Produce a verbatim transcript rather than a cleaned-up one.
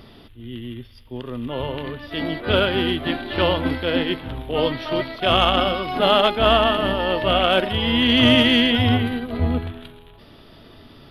И с курносенькой девчонкой он, шутя, заговорил.